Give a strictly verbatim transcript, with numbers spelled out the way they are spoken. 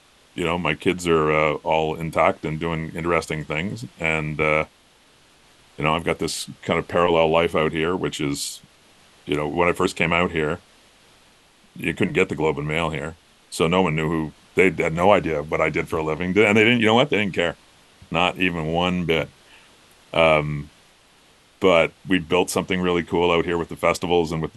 you know, my kids are uh, all intact and doing interesting things. And, uh, you know, I've got this kind of parallel life out here, which is, you know, when I first came out here, you couldn't get the Globe and Mail here. So no one knew who, they had no idea what I did for a living. And they didn't, you know what? They didn't care. Not even one bit. Um, but we built something really cool out here with the festivals and with